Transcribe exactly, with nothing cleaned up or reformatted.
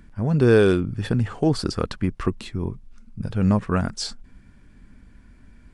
I wonder if any horses are to be procured that are not rats.